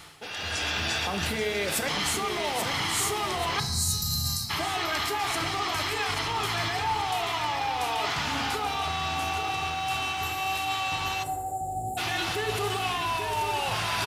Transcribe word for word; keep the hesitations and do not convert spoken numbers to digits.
Anche Fred solo, solo, poi rechaza todavía gol de León, gol del título.